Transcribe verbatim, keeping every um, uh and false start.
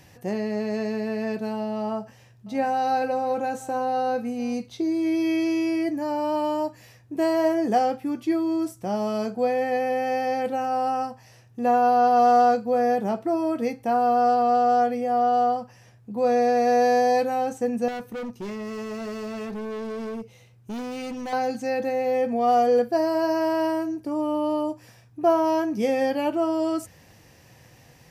terra già l'ora s'avvicina della più giusta guerra, la guerra proletaria, guerra senza frontiere. Innalzeremo al vento bandiera rossa